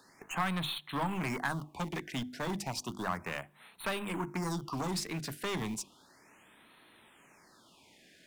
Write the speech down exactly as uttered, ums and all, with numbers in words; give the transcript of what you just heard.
China strongly and publicly protested the idea, saying it would be a gross interference